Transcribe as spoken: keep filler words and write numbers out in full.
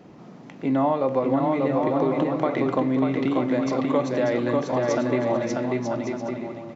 In all, about in one all million about people took part in community events across the island on Sunday morning. Sunday morning.